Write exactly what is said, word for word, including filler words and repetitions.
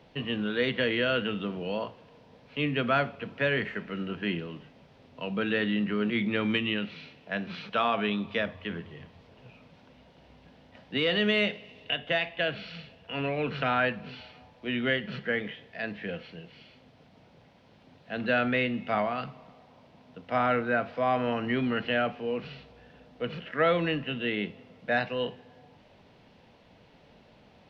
in the later years of the war, seemed about to perish upon the field or be led into an ignominious and starving captivity. The enemy attacked us on all sides with great strength and fierceness. And their main power, the power of their far more numerous air force, was thrown into the battle